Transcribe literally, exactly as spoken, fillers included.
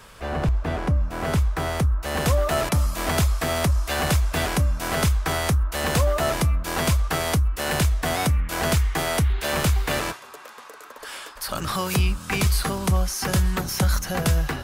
تنهایی بی تو واسه من سخته،